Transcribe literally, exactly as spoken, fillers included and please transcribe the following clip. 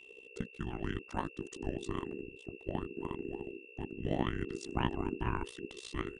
particularly attractive to those animals, replied Manuel, but why, it is rather embarrassing to say.